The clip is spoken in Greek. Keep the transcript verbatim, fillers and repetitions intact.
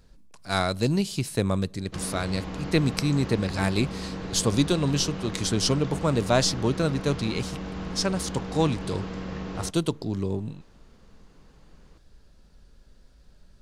Α, δεν έχει θέμα με την επιφάνεια, είτε μικρή είτε μεγάλη. Στο βίντεο νομίζω και στο Insomnia που έχουμε ανεβάσει μπορείτε να δείτε ότι έχει σαν αυτοκόλλητο. Αυτό είναι το κούλο.